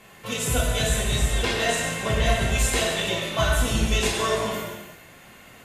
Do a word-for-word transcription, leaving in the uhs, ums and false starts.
Get up, yes, and it's the best. Whenever we step in it, my team is broken.